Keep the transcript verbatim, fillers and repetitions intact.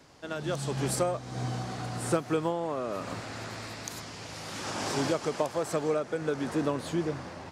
Rien à dire sur tout ça, simplement, euh, je veux dire que parfois ça vaut la peine d'habiter dans le sud.